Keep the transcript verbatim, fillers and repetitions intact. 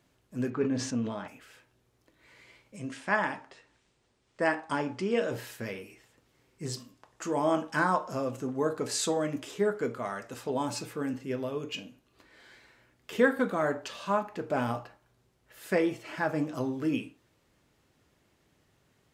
and the goodness in life. In fact, that idea of faith is drawn out of the work of Søren Kierkegaard, the philosopher and theologian. Kierkegaard talked about faith having a leap.